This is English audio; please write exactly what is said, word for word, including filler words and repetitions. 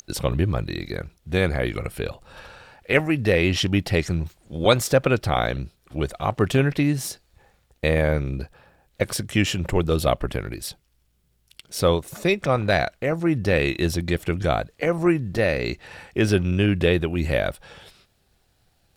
it's going to be Monday again. Then how are you going to feel? Every day should be taken one step at a time with opportunities and execution toward those opportunities. So think on that. Every day is a gift of God. Every day is a new day that we have.